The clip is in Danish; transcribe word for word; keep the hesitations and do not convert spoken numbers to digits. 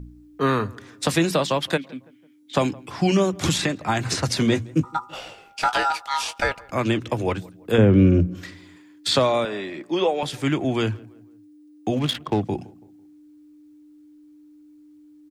Mm. Så findes der også opskrifter, som hundrede procent egner sig til mænd. Og nemt og hurtigt. Øhm, så øh, udover selvfølgelig Ove, Oves kogebog,